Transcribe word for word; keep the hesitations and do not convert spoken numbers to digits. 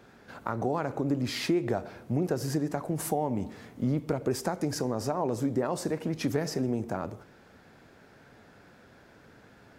Agora, quando ele chega, muitas vezes ele está com fome e para prestar atenção nas aulas, o ideal seria que ele tivesse alimentado.